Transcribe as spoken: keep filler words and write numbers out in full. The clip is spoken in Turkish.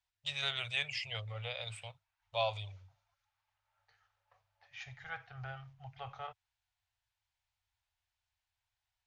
gidilebilir diye düşünüyorum. Öyle en son bağlayayım. Teşekkür ettim, ben mutlaka